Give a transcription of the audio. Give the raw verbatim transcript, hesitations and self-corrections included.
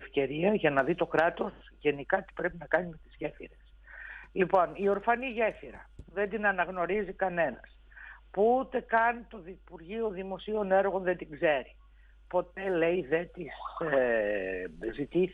ευκαιρία για να δει το κράτος γενικά τι πρέπει να κάνει με τις γέφυρες. Λοιπόν, η ορφανή γέφυρα δεν την αναγνωρίζει κανένας, που ούτε καν το Υπουργείο Δημοσίων Έργων δεν την ξέρει. Ποτέ, λέει, δεν της ε, ζητήθηκε